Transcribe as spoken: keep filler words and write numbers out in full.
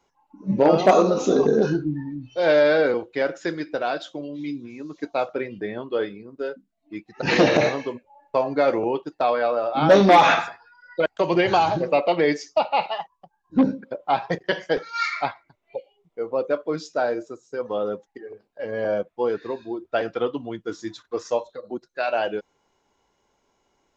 Bom Não, fala você. não. É, eu quero que você me trate como um menino que está aprendendo ainda e que está treinando, só um garoto e tal. Ela, ah, Neymar. Como Neymar, exatamente. Aí, eu vou até postar isso essa semana, porque, é, pô, entrou muito, tá entrando muito, assim, tipo, o pessoal fica muito caralho.